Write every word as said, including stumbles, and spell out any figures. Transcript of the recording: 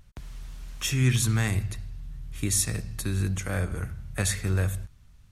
"Cheers, mate," he said to the driver as he left.